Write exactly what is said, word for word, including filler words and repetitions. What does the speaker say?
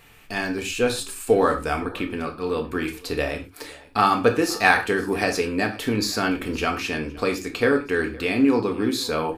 and there's just four of them. We're keeping it a little brief today. Um, but this actor, who has a Neptune-Sun conjunction, plays the character Daniel LaRusso